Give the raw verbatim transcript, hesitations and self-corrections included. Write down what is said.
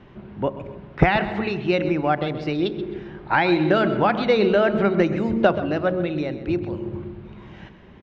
Carefully hear me what I am saying. I learned, what did I learn from the youth of eleven million people?